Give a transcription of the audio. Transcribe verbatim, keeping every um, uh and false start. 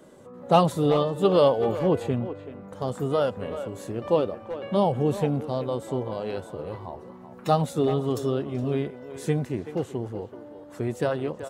当时呢，这个我父亲他是在美术学过的，那我父亲他的书法也属于好。当时就是因为身体不舒服，回家有